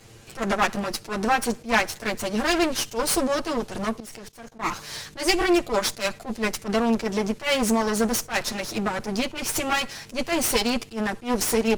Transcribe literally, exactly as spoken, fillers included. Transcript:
Продаватимуть по двадцять п'ять - тридцять гривень щосуботи у тернопільських церквах. На зібрані кошти куплять подарунки для дітей з малозабезпечених і багатодітних сімей, дітей-сиріт і напівсиріт.